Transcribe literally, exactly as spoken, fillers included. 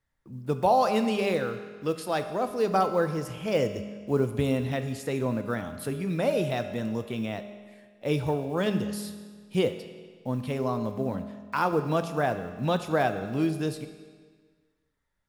The ball in the air looks like roughly about where his head would have been had he stayed on the ground. So you may have been looking at a horrendous hit on K'Lon LeBourne. I would much rather, much rather lose this game